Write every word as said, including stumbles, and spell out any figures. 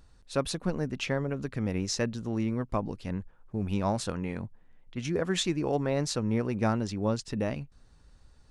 Subsequently, the chairman of the committee said to the leading Republican, whom he also knew, "Did you ever see the old man so nearly gone as he was today?"